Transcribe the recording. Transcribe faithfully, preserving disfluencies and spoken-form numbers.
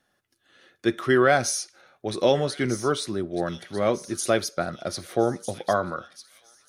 The cuirass was almost universally worn throughout its lifespan as a form of armour.